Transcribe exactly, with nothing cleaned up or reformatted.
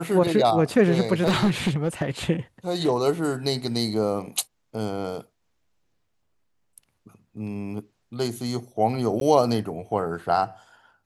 是我是我这样，确实是不对，知道它是什么材质。它有的是那个那个，呃，嗯，类似于黄油啊那种或者是啥，